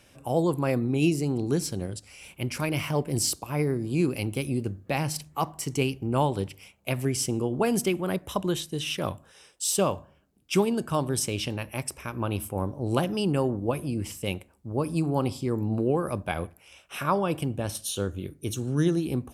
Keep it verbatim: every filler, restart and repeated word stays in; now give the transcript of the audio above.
all of my amazing listeners and trying to help inspire you and get you the best up-to-date knowledge every single Wednesday when I publish this show. So join the conversation at Expat Money Forum. Let me know what you think, what you want to hear more about, how I can best serve you. It's really important